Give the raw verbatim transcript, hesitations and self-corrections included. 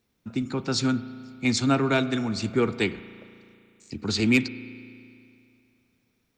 de incautación en zona rural del municipio de Ortega. El procedimiento